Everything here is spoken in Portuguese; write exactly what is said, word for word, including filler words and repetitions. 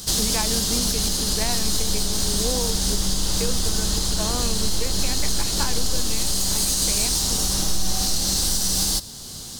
os galhozinhos que eles fizeram, pegando um ovo, Deus dando frango, tem até tartaruga, né, ali perto.